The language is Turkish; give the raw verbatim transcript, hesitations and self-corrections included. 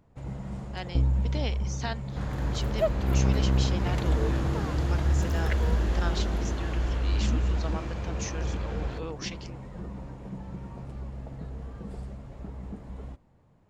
Yani bir de sen şimdi şöyle bir şeyler de oluyor. Bak mesela tamam şimdi biz diyoruz iş uzun zamandır tanışıyoruz o, o, o şekilde.